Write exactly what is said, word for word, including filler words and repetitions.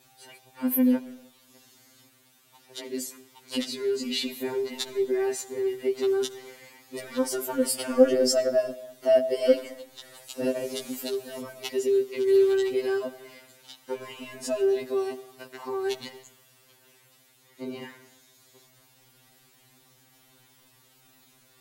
I forget. Check this. Here's Rosie. She found him in the grass and then we picked him up. And I also found his toad. It was like about that big. But I didn't film that one because it, it really wanted to get out on my hand, so I let it go at a pond. And yeah.